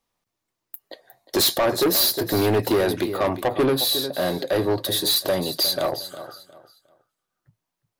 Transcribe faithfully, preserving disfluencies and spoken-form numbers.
Despite this, the community has become populous and able to sustain itself.